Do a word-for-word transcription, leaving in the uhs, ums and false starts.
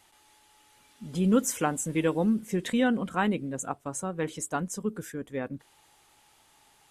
Die Nutzpflanzen wiederum filtrieren und reinigen das Abwasser, welches dann zurückgeführt werden.